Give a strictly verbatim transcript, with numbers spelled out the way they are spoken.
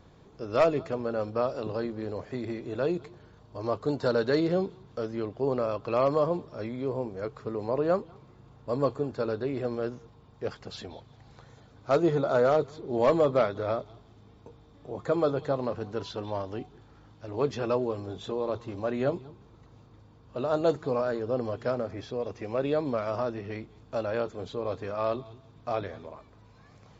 ذلك من أنباء الغيب نوحيه إليك وما كنت لديهم إذ يلقون أقلامهم أيهم يكفل مريم وما كنت لديهم إذ يختصمون. هذه الآيات وما بعدها، وكما ذكرنا في الدرس الماضي الوجه الأول من سورة مريم، والآن نذكر أيضا ما كان في سورة مريم مع هذه الآيات من سورة آل آل عمران.